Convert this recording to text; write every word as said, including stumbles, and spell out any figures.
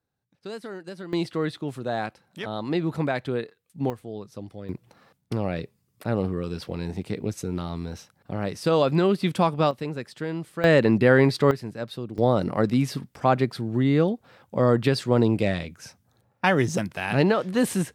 So that's our that's our mini story school for that. Yep. Um, maybe we'll come back to it more full at some point. All right. I don't know who wrote this one in. What's the anonymous? All right. So I've noticed you've talked about things like Strin, Fred, and Daring Story since episode one. Are these projects real or are just running gags? I resent that. I know this is